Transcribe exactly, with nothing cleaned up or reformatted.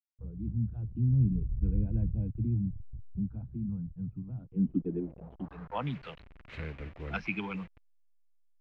elige un casino y le, le regala a cada crío un, un casino en, en, su, en, su, en su teléfono. Sí, tal cual. Así que bueno,